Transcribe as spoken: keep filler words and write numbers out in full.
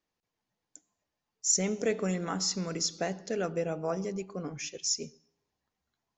Sempre con il massimo rispetto e la vera voglia di conoscersi.